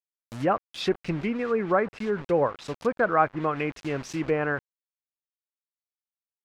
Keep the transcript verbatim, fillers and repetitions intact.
Yep, shipped conveniently right to your door. So click that Rocky Mountain A T M C banner.